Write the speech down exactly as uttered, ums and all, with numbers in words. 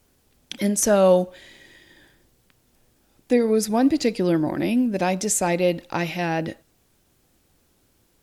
And so there was one particular morning that I decided I had